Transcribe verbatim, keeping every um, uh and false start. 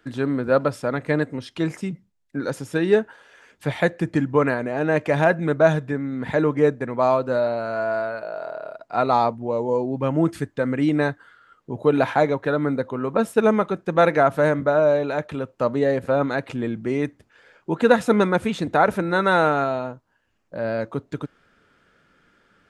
الجيم ده، بس انا كانت مشكلتي الاساسيه في حته البنى. يعني انا كهدم بهدم حلو جدا، وبقعد أ- العب و- و- وبموت في التمرينه وكل حاجه وكلام من ده كله. بس لما كنت برجع فاهم بقى الاكل الطبيعي، فاهم اكل البيت وكده احسن من ما فيش. انت عارف ان انا آه، كنت كنت